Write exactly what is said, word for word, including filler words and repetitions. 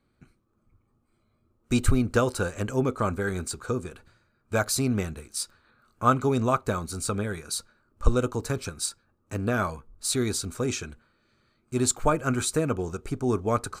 Between Delta and Omicron variants of COVID, vaccine mandates, ongoing lockdowns in some areas, political tensions, and now serious inflation, it is quite understandable that people would want to